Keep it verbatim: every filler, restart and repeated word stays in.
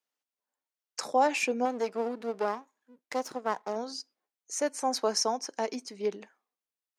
trois chemin des Grous d'Aubin, quatre-vingt-onze, sept cent soixante à Itteville